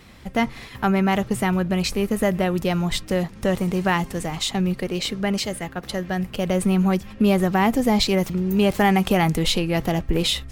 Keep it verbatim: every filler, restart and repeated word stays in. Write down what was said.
amely már a közelmúltban is létezett, de ugye most történt egy változás a működésükben, és ezzel kapcsolatban kérdezném, hogy mi ez a változás, illetve miért van ennek jelentősége a település